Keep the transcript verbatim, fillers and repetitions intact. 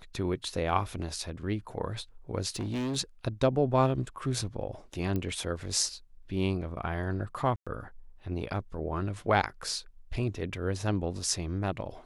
to which the Theophanes had recourse was to use a double-bottomed crucible, the undersurface being of iron or copper, and the upper one of wax, painted to resemble the same metal.